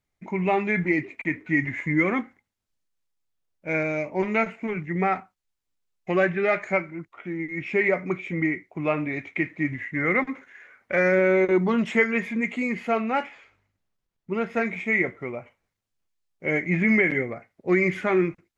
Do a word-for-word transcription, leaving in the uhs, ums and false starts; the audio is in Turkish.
kullandığı bir etiket diye düşünüyorum. Ee, ondan sonucuma kolaycılığa şey yapmak için bir kullandığı etiket diye düşünüyorum. Ee, bunun çevresindeki insanlar buna sanki şey yapıyorlar. E, izin veriyorlar. O insanın